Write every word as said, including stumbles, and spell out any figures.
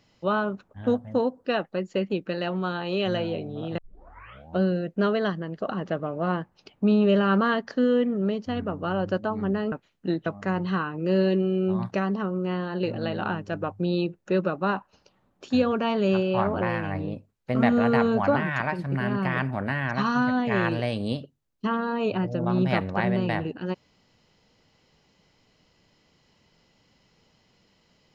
ว่าอ่าฟุกเป็นฟุกกับเป็นเศรษฐีไปแล้วไหมเอะไรอย่างนี้แหละออเออณเวลานั้นก็อาจจะแบบว่ามีเวลามากขึ้นไม่ใช่อืแบบว่าเราจะต้องมมานั่งกับหรือกับการหาเงินเนาะการทำงานหรือืออะไรเราอาจจะแบบมมีฟีลแบบว่าอ่ะเที่ยวได้แล้พักผ่อวอะไรนบ้างอย่างนี้อะไรอย่างนี้เป็นเออแบบระดับหัวหน้าก็อาจจะและชำนาเป็นไปได้ญการหัวหน้าและใช่ผู้จัดการอะไรอย่างนี้ใช่โอ้อาจจะมีวางแผนไว้แบบตำแหน่เป็นแบบงหรืออะไร